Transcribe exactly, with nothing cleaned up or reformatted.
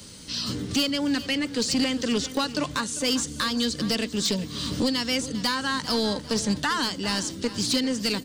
Tiene una pena que oscila entre los cuatro a seis años de reclusión. Una vez dada o presentada las peticiones de la